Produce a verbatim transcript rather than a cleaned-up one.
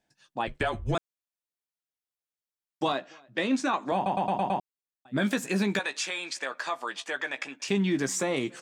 Like that one. But Bane's not wrong. Memphis isn't going to change their coverage. They're going to continue to say